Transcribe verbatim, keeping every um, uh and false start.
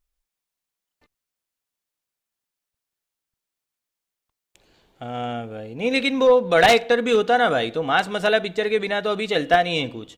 हाँ भाई, नहीं लेकिन वो बड़ा एक्टर भी होता ना भाई, तो मास मसाला पिक्चर के बिना तो अभी चलता नहीं है कुछ।